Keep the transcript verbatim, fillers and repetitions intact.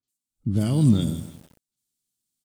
Wärme.